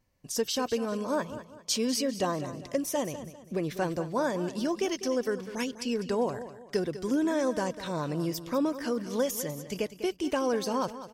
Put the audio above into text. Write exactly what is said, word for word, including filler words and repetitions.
So shopping online, choose your diamond and setting. When you find the one, you'll get it delivered right to your door. Go to Blue Nile dot com and use promo code LISTEN to get fifty dollars off.